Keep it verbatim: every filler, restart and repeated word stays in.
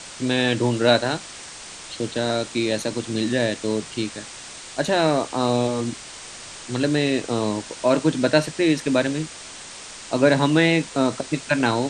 मैं ढूंढ रहा था, सोचा कि ऐसा कुछ मिल जाए तो ठीक है। अच्छा, अ, मतलब मैं अ, और कुछ बता सकते हैं इसके बारे में? अगर हमें अ, कमिट करना हो